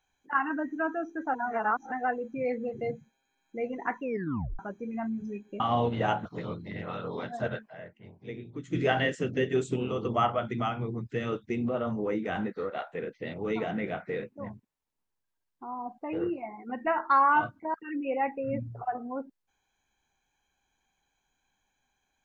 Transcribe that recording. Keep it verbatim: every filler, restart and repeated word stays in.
गाना बज रहा था उसके साथ लगा रहा लगा लेती है एज इट इज, लेकिन अकेले पति बिना म्यूजिक के। हाँ वो याद आते होंगे और वो अच्छा हाँ। रहता है कि, लेकिन कुछ कुछ गाने ऐसे होते हैं जो सुन लो तो बार बार दिमाग में घूमते हैं और दिन भर हम वही गाने दोहराते रहते हैं, वही हाँ, गाने गाते रहते तो हैं। हाँ तो, सही है, मतलब हाँ, आपका और मेरा टेस्ट ऑलमोस्ट